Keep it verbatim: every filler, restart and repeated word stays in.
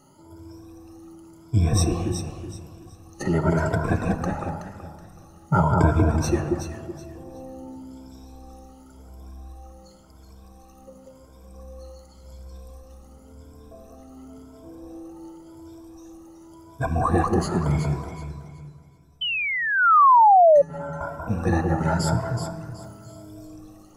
Iya sih, telepan atau ternyata a otra dimensión. La mujer te sonríe. Un gran abrazo.